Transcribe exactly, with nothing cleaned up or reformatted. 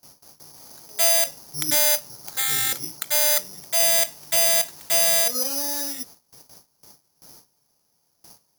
เฮ้ยจะตัดเครื่องนี้เฮ้ย